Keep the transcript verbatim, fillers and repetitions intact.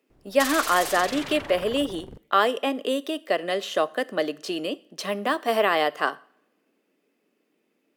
यहाँ आज़ादी के पहले ही आई एन ए के कर्नल शौकत मलिक जी ने झंडा फहराया था।